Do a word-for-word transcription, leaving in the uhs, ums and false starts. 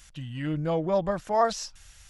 Do you know Wilberforce?